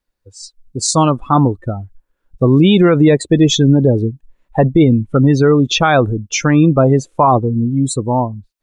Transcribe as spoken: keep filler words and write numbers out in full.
the son of Hamilcar, the leader of the expedition in the desert, had been, from his early childhood, trained by his father in the use of arms.